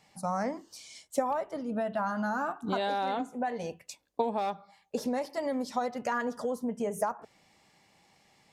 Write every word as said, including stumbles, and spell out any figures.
sollen. Für heute, liebe Dana, habe ja. ich mir das überlegt. Oha. Ich möchte nämlich heute gar nicht groß mit dir sappen.